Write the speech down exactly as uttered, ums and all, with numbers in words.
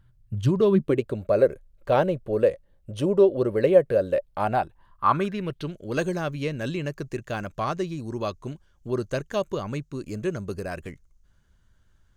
ஜூடோவைப் படிக்கும் பலர் கானைப் போல, ஜூடோ ஒரு விளையாட்டு அல்ல, ஆனால் அமைதி மற்றும் உலகளாவிய நல்லிணக்கத்திற்கான பாதையை உருவாக்கும் ஒரு தற்காப்பு அமைப்பு என்று நம்புகிறார்கள்.